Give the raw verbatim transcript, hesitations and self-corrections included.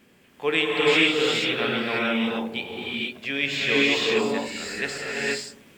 コリント人の手紙のにじゅういっ章のよん節です。